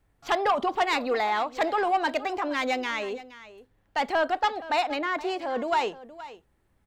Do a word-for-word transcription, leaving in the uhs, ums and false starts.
ฉันดุทุกแผนกอยู่แล้วฉันก็รู้ว่ามาร์เก็ตติ้งทำงานยังไงแต่เธอก็ต้องเป๊ะในหน้าที่เธอด้วย